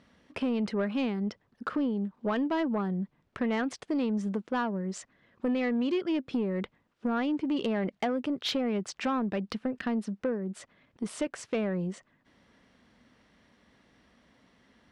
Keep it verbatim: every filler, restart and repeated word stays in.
Kay into her hand, the queen, one by one, pronounced the names of the flowers, when there immediately appeared, flying through the air in elegant chariots drawn by different kinds of birds, the six fairies,